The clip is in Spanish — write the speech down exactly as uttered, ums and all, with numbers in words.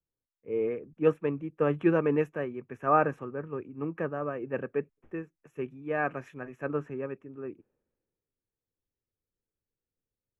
eh, Dios bendito, ayúdame en esta, y empezaba a resolverlo y nunca daba, y de repente seguía racionalizando, seguía metiéndole,